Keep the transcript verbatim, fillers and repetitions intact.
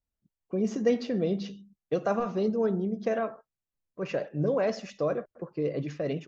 Coincidentemente, eu tava vendo um anime que era, poxa, não é essa história, porque é diferente